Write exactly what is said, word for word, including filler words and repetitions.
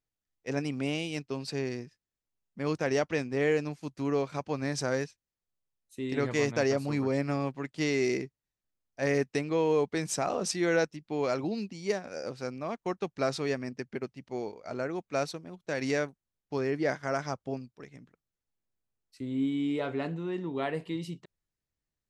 el anime y entonces me gustaría aprender en un futuro japonés, ¿sabes? Sí, Creo que japonés está estaría muy súper. bueno porque eh, tengo pensado así, ¿verdad? Tipo, algún día, o sea, no a corto plazo, obviamente, pero tipo, a largo plazo me gustaría poder viajar a Japón, por ejemplo. Sí, hablando de lugares que visitar.